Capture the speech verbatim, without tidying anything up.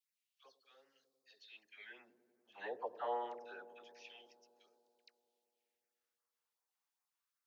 Tourcoing est une commune d'une importante production viticole.